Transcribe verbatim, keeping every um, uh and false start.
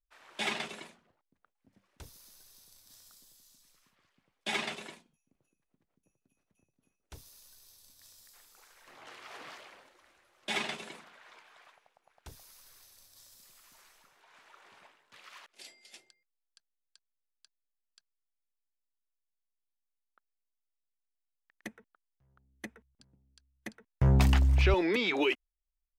Show me what